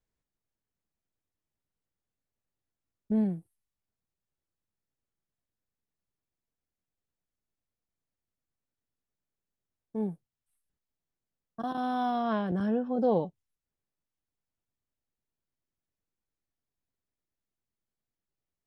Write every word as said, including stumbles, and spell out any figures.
うん。うん。ああ、なるほど。